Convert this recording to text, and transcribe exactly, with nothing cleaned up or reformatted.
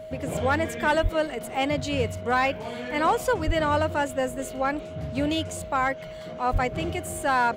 Because one, it's colorful, it's energy, it's bright, and also within all of us there's this one unique spark of, I think it's uh,